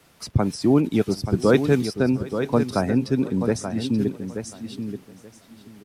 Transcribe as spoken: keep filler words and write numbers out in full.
Expansion ihres bedeutendsten Kontrahenten im westlichen Mittelmeer.